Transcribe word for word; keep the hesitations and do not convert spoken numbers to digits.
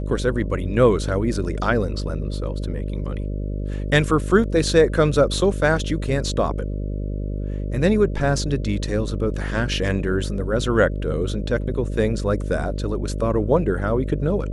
Of course, everybody knows how easily islands lend themselves to making money. And for fruit, they say it comes up so fast you can't stop it. And then he would pass into details about the hash enders and the resurrectos and technical things like that till it was thought a wonder how he could know it.